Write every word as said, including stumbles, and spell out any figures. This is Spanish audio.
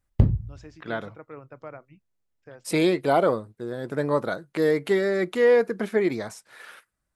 No sé si tienes Claro. otra pregunta para mí, Sebastián. Sí, claro, te, te tengo otra. ¿Qué, qué, qué te preferirías?